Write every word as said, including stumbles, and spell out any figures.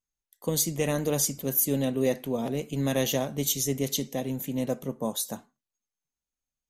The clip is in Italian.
Considerando la situazione a lui attuale, il Maharaja decise di accettare infine la proposta.